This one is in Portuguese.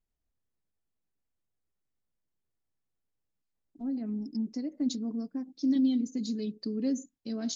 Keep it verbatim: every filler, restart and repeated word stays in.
Olha, mu interessante, vou colocar aqui na minha lista de leituras. Eu acho